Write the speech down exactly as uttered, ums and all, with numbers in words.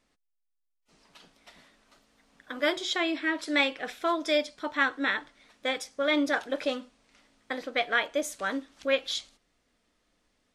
I'm going to show you how to make a folded pop-out map that will end up looking a little bit like this one, which